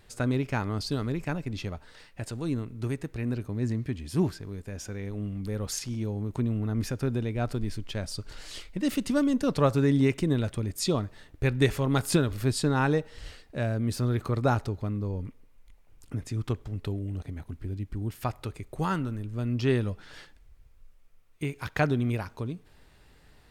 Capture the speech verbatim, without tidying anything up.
questa americana, una signora americana che diceva: cazzo, voi non dovete prendere come esempio Gesù se volete essere un vero C E O, quindi un amministratore delegato di successo. Ed effettivamente ho trovato degli echi nella tua lezione. Per deformazione professionale eh, mi sono ricordato quando, innanzitutto il punto uno che mi ha colpito di più, il fatto che quando nel Vangelo e accadono i miracoli,